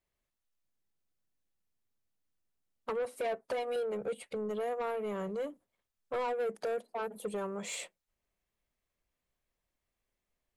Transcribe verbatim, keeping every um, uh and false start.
Ama fiyatta eminim üç bin liraya var yani. Aa, evet, dört saat sürüyormuş.